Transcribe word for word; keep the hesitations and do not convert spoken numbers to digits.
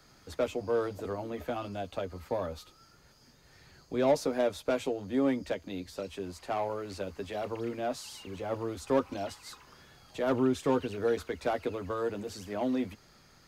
special birds that are only found in that type of forest. We also have special viewing techniques, such as towers at the Jabiru nests, the Jabiru stork nests. Jabiru stork is a very spectacular bird, and this is the only